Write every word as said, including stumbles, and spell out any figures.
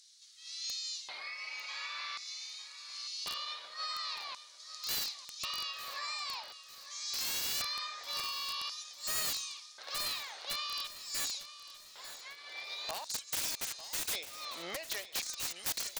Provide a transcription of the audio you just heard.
Midget, midget.